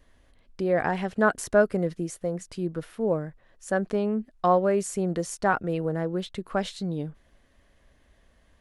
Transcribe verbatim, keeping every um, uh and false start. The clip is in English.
Dear, I have not spoken of these things to you before. Something always seemed to stop me when I wished to question you.